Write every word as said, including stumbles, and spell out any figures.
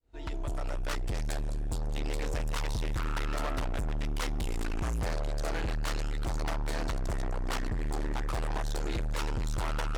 You must find a vacant. These niggas ain't taking shit. They know I come back with the cake kid. My phone keep telling the enemy, cause I'm my band. I call them my silly enemy, so I don't